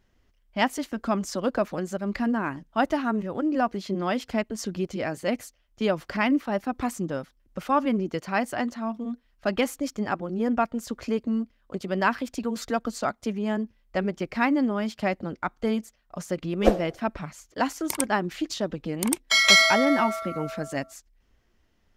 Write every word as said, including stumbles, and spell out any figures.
Herzlich willkommen zurück auf unserem Kanal. Heute haben wir unglaubliche Neuigkeiten zu G T A sechs, die ihr auf keinen Fall verpassen dürft. Bevor wir in die Details eintauchen, vergesst nicht, den Abonnieren-Button zu klicken und die Benachrichtigungsglocke zu aktivieren, damit ihr keine Neuigkeiten und Updates aus der Gaming-Welt verpasst. Lasst uns mit einem Feature beginnen, das alle in Aufregung versetzt.